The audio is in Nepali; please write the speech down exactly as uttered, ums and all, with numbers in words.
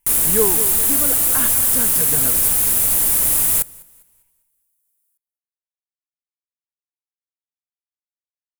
यो केवल आश्चर्यजनक छ।